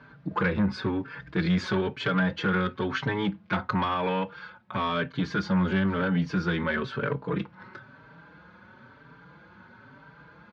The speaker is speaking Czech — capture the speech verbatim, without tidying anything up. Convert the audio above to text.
Ukrajinců, kteří jsou občané ČR, to už není tak málo a ti se samozřejmě mnohem více zajímají o své okolí.